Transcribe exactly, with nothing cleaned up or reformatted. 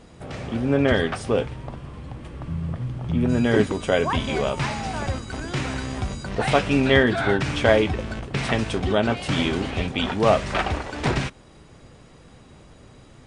Even the nerds, look. Even the nerds will try to beat you up. The fucking nerds will try to attempt to run up to you and beat you up.